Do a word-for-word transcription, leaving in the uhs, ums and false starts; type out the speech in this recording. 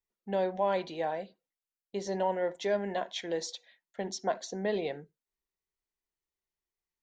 Neuwiedii is in honor of German naturalist Prince Maximilian.